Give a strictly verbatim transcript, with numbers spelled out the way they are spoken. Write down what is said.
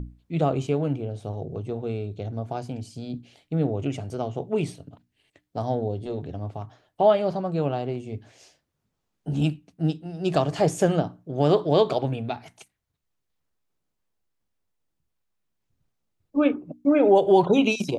遇到一些问题的时候，我就会给他们发信息，因为我就想知道说为什么，然后我就给他们发，发完以后，他们给我来了一句：“你你你搞得太深了，我都我都搞不明白。”因为因为我我可以理解。